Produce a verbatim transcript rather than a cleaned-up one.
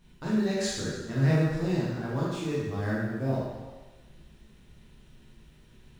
I'm an expert, and I have a plan I want you to admire and develop.